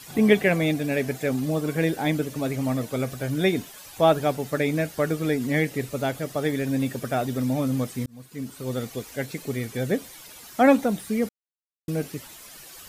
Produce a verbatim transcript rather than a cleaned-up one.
திங்கட்கிழமை இன்று நடைபெற்ற மோதல்களில் ஐம்பதுக்கும் அதிகமானோர் கொல்லப்பட்ட நிலையில் பாதுகாப்பு படையினர் படுகொலை நிகழ்த்தியிருப்பதாக பதவியிலிருந்து நீக்கப்பட்ட அதிபர் முகமது மோர்சியின் முஸ்லிம் சகோதரத்துவ கட்சி கூறியிருக்கிறது. ஆனால் தம் சுய